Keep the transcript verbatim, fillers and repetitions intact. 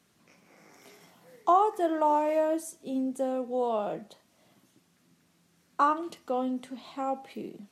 All the lawyers in the world aren't going to help you.